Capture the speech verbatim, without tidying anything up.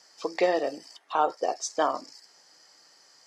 forgotten how that's done.